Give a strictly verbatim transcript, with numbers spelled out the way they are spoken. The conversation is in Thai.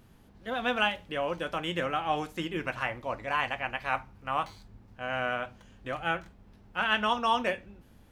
ไม่ไม่เป็นไรเดี๋ยวเดี๋ยวตอนนี้เดี๋ยวเราเอาซีนอื่นมาถ่ายกันก่อนก็ได้แล้วกันนะครับเนาะเออเดี๋ยวอ่ะอ่ะน้องน้องเดี๋ยว